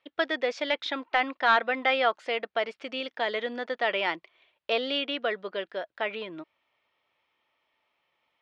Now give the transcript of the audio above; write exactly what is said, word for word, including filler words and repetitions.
നാൽപ്പത് ദശലക്ഷം ton carbon dye oxide പരിസ്ഥിതിയിൽ കലരുന്നത് തടയാൻ എൽ ഇ ഡി ബൾബുകൾക്ക് കഴിയുന്നു.